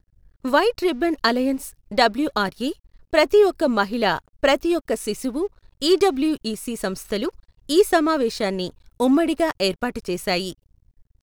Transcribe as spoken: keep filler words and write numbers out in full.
White ribbon alliance WRA, ప్రతి ఒక్క మహిళ, ప్రతి ఒక్క శిశువు ఈడబ్ల్యూఇసి సంస్థలు ఈ సమావేశాన్ని ఉమ్మడిగా ఏర్పాటు చేశాయి.